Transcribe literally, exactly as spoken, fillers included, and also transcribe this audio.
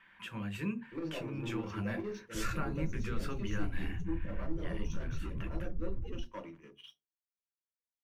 청하신 김조한의 사랑이 늦어서 미안해. 예, 그래서